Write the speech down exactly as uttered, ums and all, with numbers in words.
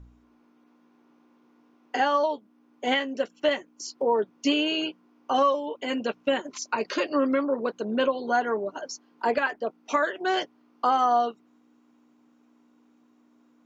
L and defense, or D, O, and defense. I couldn't remember what the middle letter was. I got Department of